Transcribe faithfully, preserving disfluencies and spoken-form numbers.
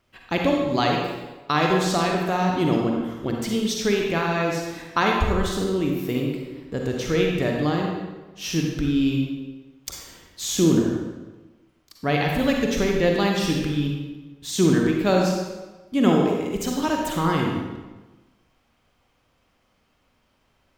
I don't like either side of that. You know, when, when teams trade guys, I personally think that the trade deadline should be sooner, right? I feel like the trade deadline should be sooner because, you know, it's a lot of time.